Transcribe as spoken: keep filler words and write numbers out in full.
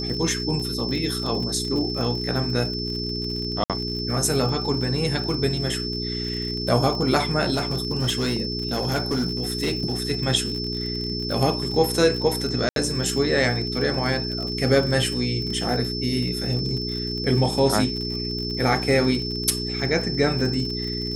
بحبوش يكون في طبيخ او مسلوق او الكلام ده. اه يعني مثلا لو هاكل بانيه هاكل بانيه مشوي، لو هاكل لحمه اللحمه تكون مشويه، لو هاكل بفتيك بفتيك مشوي، لو هاكل كفته الكفته تبقى لازم مشويه يعني بطريقه معينه، كباب مشوي مش عارف ايه، فاهمني؟ المخاصي، العكاوي، الحاجات الجامده دي.